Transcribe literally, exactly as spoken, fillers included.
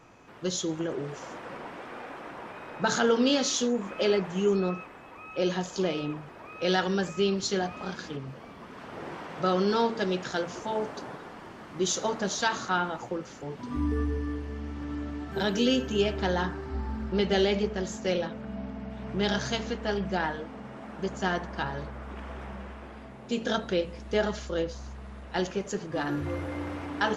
ושוב לעוף. בחלומי אשוב אל הדיונות, אל הסלעים, אל הרמזים של הפרחים. בעונות המתחלפות, בשעות השחר החולפות. רגלי תהיה קלה, מדלגת על סלע, מרחפת על גל, בצעד קל. תתרפק, תרפרף, על קצף גן, על